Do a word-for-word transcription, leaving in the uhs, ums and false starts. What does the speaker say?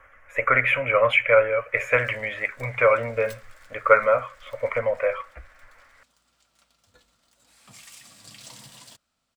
Ses collections du Rhin supérieur et celles du musée Unterlinden de Colmar sont complémentaires.